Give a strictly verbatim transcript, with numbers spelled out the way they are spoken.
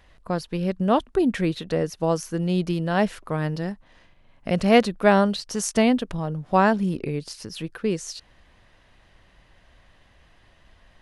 Crosby had not been treated as was the needy knife-grinder, and had ground to stand upon while he urged his request.